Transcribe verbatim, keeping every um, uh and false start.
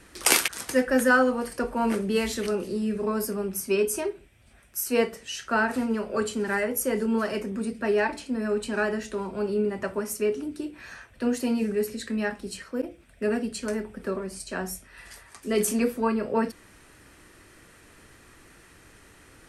Заказала вот в таком бежевом и в розовом цвете. Цвет шикарный, мне очень нравится. Я думала, этот будет поярче, но я очень рада, что он именно такой светленький, потому что я не люблю слишком яркие чехлы. Говорит человеку, который сейчас на телефоне очень...